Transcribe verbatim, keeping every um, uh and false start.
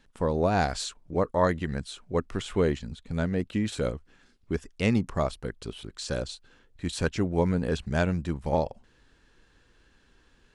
For alas, what arguments, what persuasions can I make use of, with any prospect of success, to such a woman as Madame Duval?